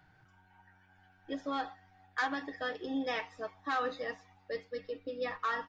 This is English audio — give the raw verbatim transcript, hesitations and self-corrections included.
Use for alphabetical index of parishes with Wikipedia articles.